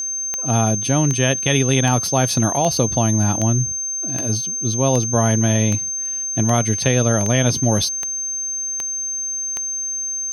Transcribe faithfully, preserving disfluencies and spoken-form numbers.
Uh, Joan Jett, Geddy Lee, and Alex Lifeson are also playing that one, as as well as Brian May and Roger Taylor, Alanis Morris.